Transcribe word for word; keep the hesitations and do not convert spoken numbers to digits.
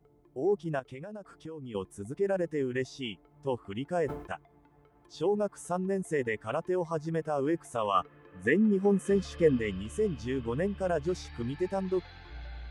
大きな怪我なく競技を続けられて嬉しい、と振り返った。小学さんねん生で空手を始めた植草は、全日本選手権でにせんじゅうごねんから女子組手単独